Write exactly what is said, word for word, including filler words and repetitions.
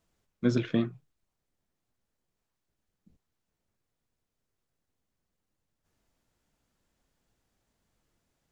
نزل فين؟